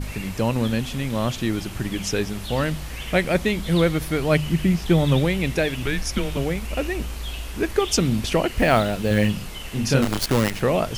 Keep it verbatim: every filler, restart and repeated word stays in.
Don we're mentioning, last year was a pretty good season for him. Like, I think whoever, like, if he's still on the wing and David Booth's still on the wing, I think they've got some strike power out there in, in terms of scoring tries.